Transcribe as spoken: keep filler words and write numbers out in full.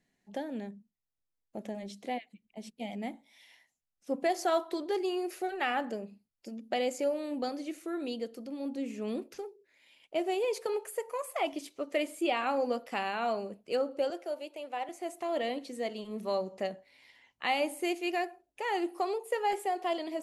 Fontana? Fontana de Trevi? Acho que é, né? O pessoal tudo ali enfurnado. Tudo parecia um bando de formiga, todo mundo junto. Eu falei, gente, como que você consegue, tipo, apreciar o local? Eu, pelo que eu vi, tem vários restaurantes ali em volta. Aí você fica, cara, como que você vai sentar ali no